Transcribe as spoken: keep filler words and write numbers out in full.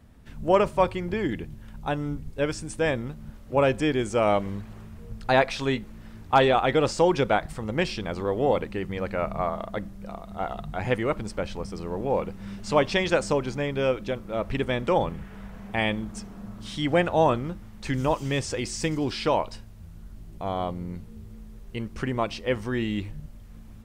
What a fucking dude. And ever since then, what I did is, um, I actually, I, uh, I got a soldier back from the mission as a reward. It gave me like a, a, a, a heavy weapon specialist as a reward. So I changed that soldier's name to Gen uh, Peter Van Dorn. And he went on to not miss a single shot, um, in pretty much every